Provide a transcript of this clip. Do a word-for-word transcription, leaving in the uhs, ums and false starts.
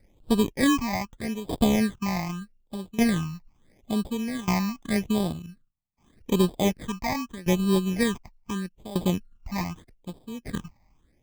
to the impact understands man as man, and to man as man. It is accidental that he exists in the present, past, or future.